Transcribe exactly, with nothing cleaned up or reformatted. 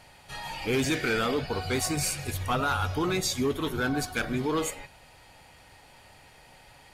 Es depredado por peces espada, atunes y otros grandes carnívoros.